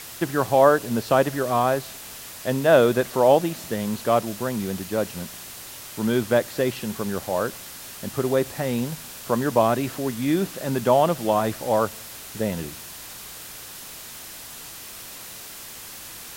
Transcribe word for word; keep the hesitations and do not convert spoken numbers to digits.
of your heart and the sight of your eyes, and know that for all these things God will bring you into judgment. Remove vexation from your heart, and put away pain from your body, for youth and the dawn of life are vanity.